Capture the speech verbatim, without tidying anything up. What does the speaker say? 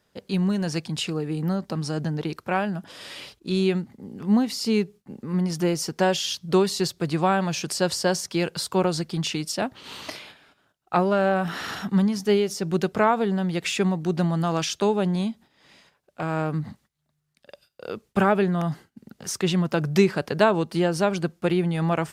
І ми не закінчили війну там за один рік, правильно? І ми всі, мені здається, теж досі сподіваємося, що це все скоро закінчиться. Але мені здається, буде правильним, якщо ми будемо налаштовані е, правильно, скажімо так, дихати. Да? От я завжди порівнюю марафон